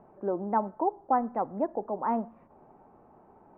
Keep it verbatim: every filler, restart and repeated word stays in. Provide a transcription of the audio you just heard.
lượng nòng cốt quan trọng nhất của công an.